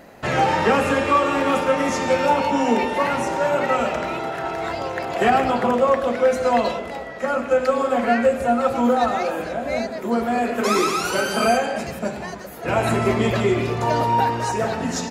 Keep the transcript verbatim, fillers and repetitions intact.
Grazie ancora ai nostri amici dell'A P U Fans Club che hanno prodotto questo cartellone a grandezza naturale, eh? due metri per tre. Grazie che Miki si appiccica.